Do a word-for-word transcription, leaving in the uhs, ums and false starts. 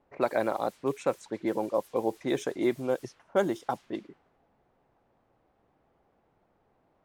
Vorschlag einer Art Wirtschaftsregierung auf europäischer Ebene ist völlig abwegig.